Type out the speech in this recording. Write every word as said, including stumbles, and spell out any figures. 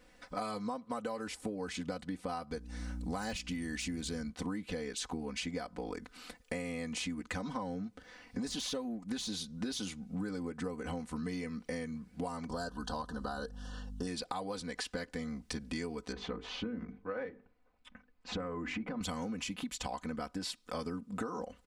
Uh, my, my daughter's four. She's about to be five. But last year, she was in three K at school, and she got bullied. And she would come home, and this is so. This is this is really what drove it home for me, and, and why I'm glad we're talking about it. Is I wasn't expecting to deal with this so soon. Right. So she comes home and she keeps talking about this other girl.